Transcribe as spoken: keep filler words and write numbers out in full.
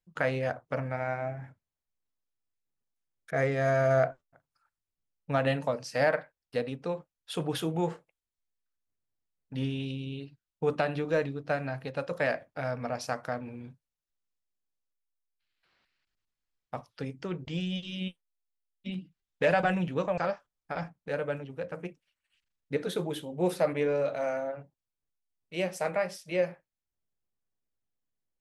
kayak pernah kayak ngadain konser. Jadi tuh subuh-subuh di hutan juga di hutan. Nah, kita tuh kayak eh, merasakan waktu itu di daerah Bandung juga kalau nggak salah. Hah, daerah Bandung juga, tapi dia tuh subuh-subuh sambil eh, iya sunrise dia